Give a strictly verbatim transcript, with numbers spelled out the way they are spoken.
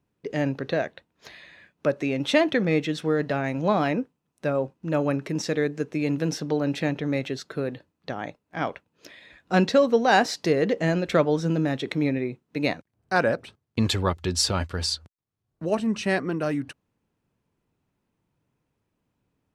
and protect. But the Enchanter Mages were a dying line, though no one considered that the invincible Enchanter Mages could die out. Until the last did, and the troubles in the magic community began. Adept, interrupted Cypress. What enchantment are you talking